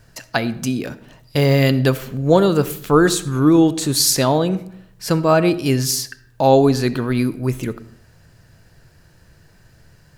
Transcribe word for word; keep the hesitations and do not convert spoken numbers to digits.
idea. And the, one of the first rule to selling somebody is always agree with your